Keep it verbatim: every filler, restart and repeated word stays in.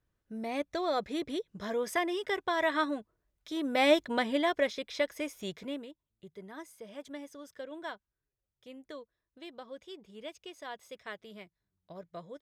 मैं तो अभी भी भरोसा नहीं कर पा रहा हूँ कि मैं एक महिला प्रशिक्षक से सीखने में इतना सहज महसूस करूँगा, किन्तु वे बहुत ही धीरज के साथ सिखाती हैं और बहुत